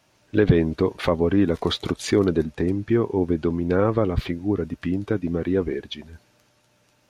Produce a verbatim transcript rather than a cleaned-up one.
L'evento favorì la costruzione del tempio ove dominava la figura dipinta di Maria Vergine.